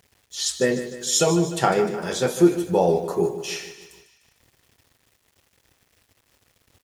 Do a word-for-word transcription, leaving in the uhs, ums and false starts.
Spent some time as a football coach.